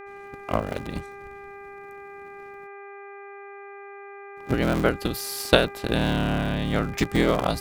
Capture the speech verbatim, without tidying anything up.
already. Remember to set uh, your G P U as